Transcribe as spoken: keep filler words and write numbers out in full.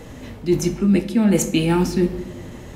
de diplôme et qui ont l'expérience